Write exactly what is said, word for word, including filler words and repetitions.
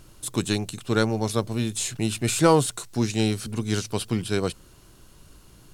dzięki któremu, można powiedzieć, mieliśmy Śląsk, później w drugiej Rzeczpospolitej właśnie